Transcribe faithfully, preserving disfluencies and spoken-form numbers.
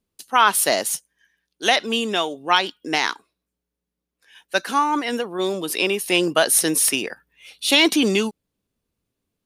process. Let me know right now. The calm in the room was anything but sincere. Shanti knew